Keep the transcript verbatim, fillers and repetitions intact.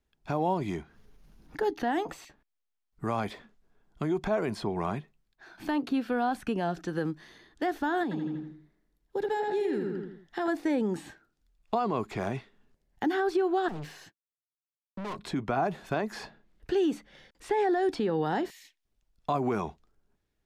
How are you? Good, thanks. Right. Are your parents all right? Thank you for asking after them. They're fine. What about you? How are things? I'm okay. And how's your wife? Not too bad, thanks. Please, say hello to your wife. I will.